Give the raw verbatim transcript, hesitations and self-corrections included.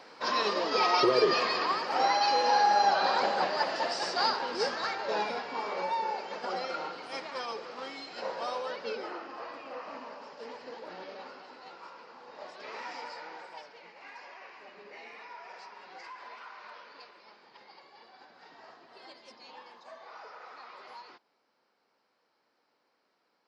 Ready. Echo three and forward here.